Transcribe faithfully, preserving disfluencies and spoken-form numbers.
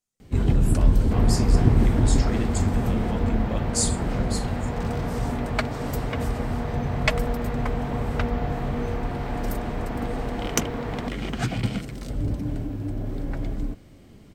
In the following offseason, he was traded to the Milwaukee Bucks for Joe Smith.